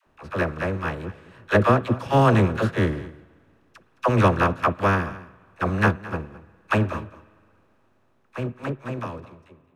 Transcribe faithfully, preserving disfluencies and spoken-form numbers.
สแลมได้ไหมแล้วก็อีกข้อหนึ่งก็คือต้องยอมรับครับว่าน้ำหนักมันไม่เบาไม่ไม่ไม่เบาจริง